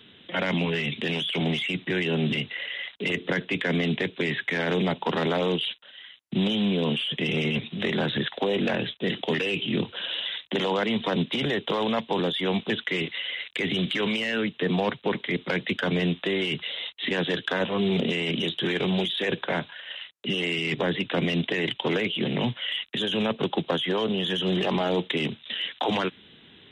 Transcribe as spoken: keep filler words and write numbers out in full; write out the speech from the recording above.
páramo de, de nuestro municipio y donde eh, prácticamente pues quedaron acorralados niños eh, de las escuelas, del colegio, del hogar infantil, de toda una población pues que, que sintió miedo y temor porque prácticamente se acercaron eh, y estuvieron muy cerca eh, básicamente del colegio, ¿no? Eso es una preocupación y ese es un llamado que como al